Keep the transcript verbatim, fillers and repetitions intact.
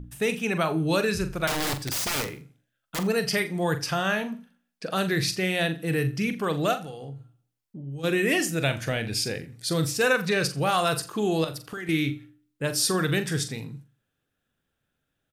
thinking about what is it that I want to say. I'm going to take more time to understand at a deeper level what it is that I'm trying to say. So instead of just, wow, that's cool, that's pretty, that's sort of interesting,